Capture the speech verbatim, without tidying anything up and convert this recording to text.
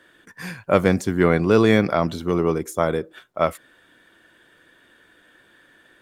of interviewing Lillian. I'm just really, really excited. Uh,